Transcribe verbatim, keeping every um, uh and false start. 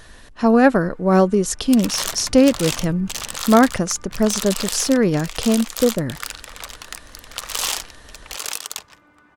However, while these kings stayed with him, Marcus, the president of Syria, came thither.